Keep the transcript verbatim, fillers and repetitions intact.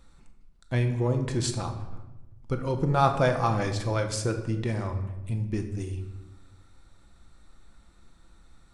I am going to stop, but open not thy eyes till I have set thee down and bid thee.